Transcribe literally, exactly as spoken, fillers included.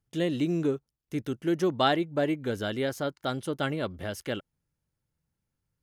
तलें लिंग, तितूंतल्यो ज्यो बारीक बारीक गजाली आसात तांचो तांणी अभ्यास केला.